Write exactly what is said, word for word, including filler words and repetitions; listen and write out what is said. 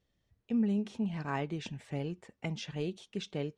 Im linken heraldischen Feld ein schräg gestellter